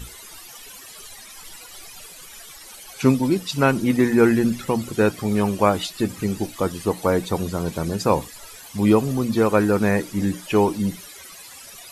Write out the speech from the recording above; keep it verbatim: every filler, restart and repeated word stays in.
중국이 지난 일일 열린 트럼프 대통령과 시진핑 국가주석과의 정상회담에서 무역 문제와 관련해 일조